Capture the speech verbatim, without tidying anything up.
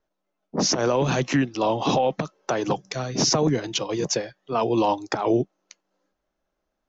細佬喺元朗河北第六街收養左一隻流浪狗